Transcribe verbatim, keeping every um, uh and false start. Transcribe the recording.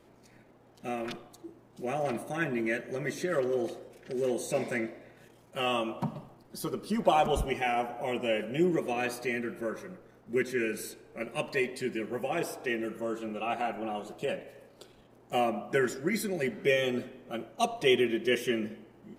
Um, while I'm finding it, let me share a little, a little something. Um, so the Pew Bibles we have are the New Revised Standard Version, which is an update to the Revised Standard Version that I had when I was a kid. Um, there's recently been an updated edition